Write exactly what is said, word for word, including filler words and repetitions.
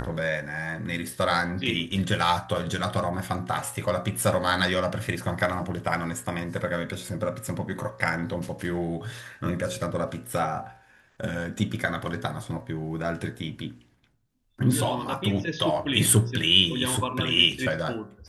bene, eh. Nei Sì. ristoranti il gelato, il gelato a Roma è fantastico, la pizza romana io la preferisco anche alla napoletana onestamente perché mi piace sempre la pizza un po' più croccante, un po' più... non mi piace tanto la pizza eh, tipica napoletana, sono più da altri tipi. Io sono da Insomma, pizza e tutto, i supplì, se supplì, i vogliamo parlare di supplì, cioè street da... food.